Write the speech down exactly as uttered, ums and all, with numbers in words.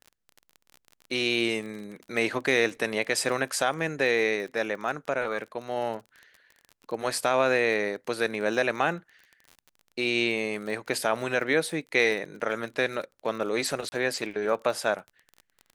y me dijo que él tenía que hacer un examen de, de alemán para ver cómo, cómo estaba de, pues, de nivel de alemán. Y me dijo que estaba muy nervioso y que realmente no- cuando lo hizo no sabía si lo iba a pasar.